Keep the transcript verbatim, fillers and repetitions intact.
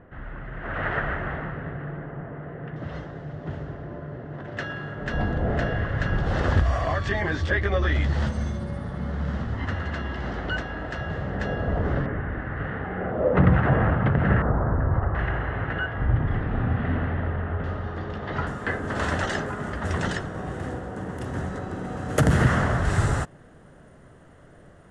Our team has taken the lead.